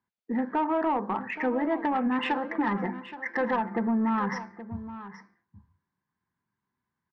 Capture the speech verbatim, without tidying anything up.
За того роба, що вирятував нашого князя, сказав ти у нас.